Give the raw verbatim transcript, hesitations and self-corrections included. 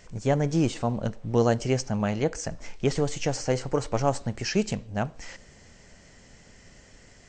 Я надеюсь, вам была интересна моя лекция. Если у вас сейчас остались вопросы, пожалуйста, напишите. Да?